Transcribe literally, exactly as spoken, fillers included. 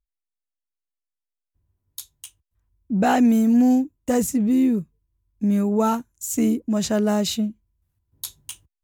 Bá mi mú tẹ́sbíù mi wá sí mọ́ṣáláṣí.